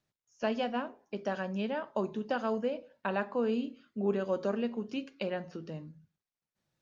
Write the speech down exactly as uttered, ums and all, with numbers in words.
Zaila da eta gainera ohituta gaude halakoei gure gotorlekutik erantzuten.